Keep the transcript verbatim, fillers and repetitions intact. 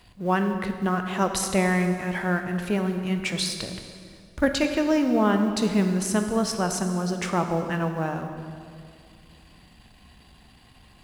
One could not help staring at her and feeling interested, particularly one to whom the simplest lesson was a trouble and a woe.